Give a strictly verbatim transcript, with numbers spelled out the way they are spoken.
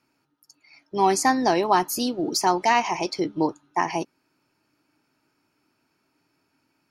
外甥女話知湖秀街係喺屯門，但係